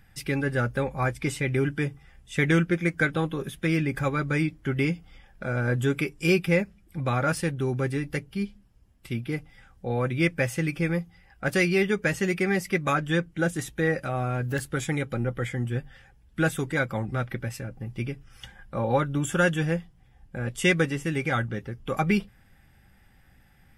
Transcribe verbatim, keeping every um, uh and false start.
इसके अंदर जाता हूँ आज के शेड्यूल पे, शेड्यूल पे क्लिक करता हूँ तो इस पे ये लिखा हुआ है भाई टुडे, जो कि एक है बारह से दो बजे तक की, ठीक है। और ये पैसे लिखे हुए, अच्छा ये जो पैसे लिखे हुए इसके बाद जो है प्लस इस पे दस परसेंट या पंद्रह परसेंट जो है प्लस होके अकाउंट में आपके पैसे आते हैं, ठीक है। और दूसरा जो है छह बजे से लेके आठ बजे तक। तो अभी